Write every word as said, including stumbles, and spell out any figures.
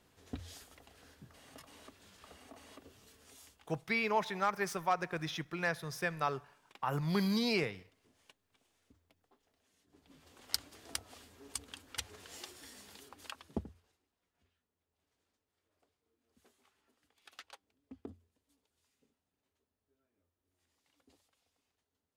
Copiii noștri n-ar trebui să vadă că disciplina este un semn al, al mâniei.